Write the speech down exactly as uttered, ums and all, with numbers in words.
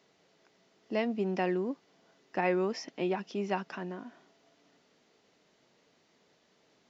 Lamb Vindaloo Gyros and Yakizakana